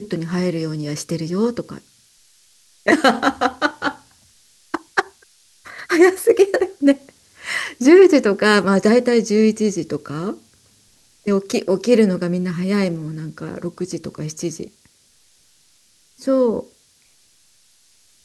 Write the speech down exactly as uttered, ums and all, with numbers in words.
ットに入るようにはしてるよとか。早すぎだよね。じゅうじとか、まあ大体じゅういちじとか。で、起き、起きるのがみんな早いもん。なんかろくじとかしちじ。そう。